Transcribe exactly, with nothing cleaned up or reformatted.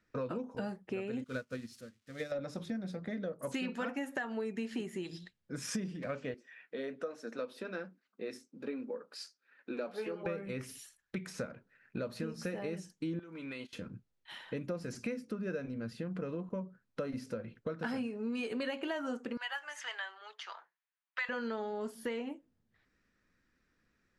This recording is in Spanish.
produjo okay. la película Toy Story. Te voy a dar las opciones, ¿ok? La opción sí, porque A, está muy difícil. Sí, ok. Entonces, la opción A es DreamWorks. La opción DreamWorks. B es Pixar. La opción Pixar. C es Illumination. Entonces, ¿qué estudio de animación produjo Toy Story? ¿Cuál te Ay, mi, mira que las dos primeras me suenan mucho, pero no sé.